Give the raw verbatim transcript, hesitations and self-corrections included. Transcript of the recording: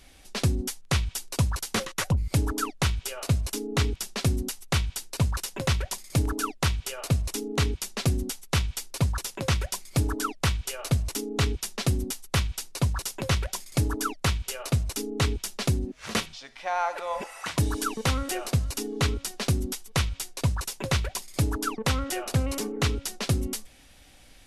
Chicago. Yeah. Yeah.